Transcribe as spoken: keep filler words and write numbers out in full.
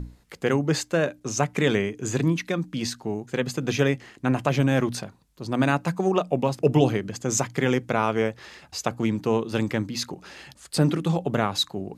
kterou byste zakryli zrníčkem písku, které byste drželi na natažené ruce. To znamená, takovouhle oblast oblohy byste zakryli právě s takovýmto zrnkem písku. V centru toho obrázku